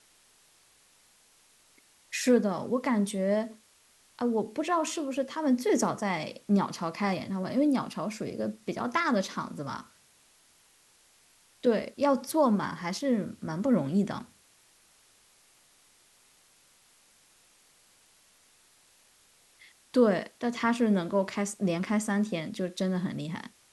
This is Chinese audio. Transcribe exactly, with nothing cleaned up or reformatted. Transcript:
是的，我感觉，啊，我不知道是不是他们最早在鸟巢开的演唱会，因为鸟巢属于一个比较大的场子嘛，对，要坐满还是蛮不容易的。对，但他是能够开连开三天，就真的很厉害。